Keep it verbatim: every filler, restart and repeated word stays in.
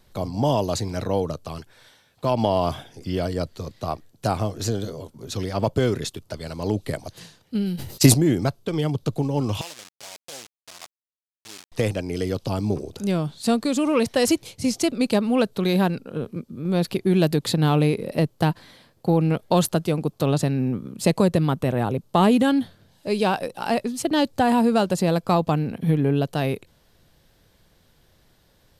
maalla sinne roudataan kamaa ja, ja tota, tämähän, se, se oli aivan pöyristyttäviä nämä lukemat. Mm. Siis myymättömiä, mutta kun on halvempaa tehdä niille jotain muuta. Joo, se on kyllä surullista. Ja sitten siis se, mikä mulle tuli ihan myöskin yllätyksenä oli, että kun ostat jonkun tuollaisen sekoitemateriaalipaidan ja se näyttää ihan hyvältä siellä kaupan hyllyllä tai